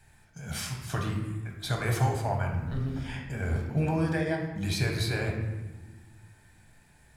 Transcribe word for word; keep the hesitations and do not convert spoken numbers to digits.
Fordi, som F H-formanden, mm-hmm. øh, hun var ude i dag, Lisette sagde,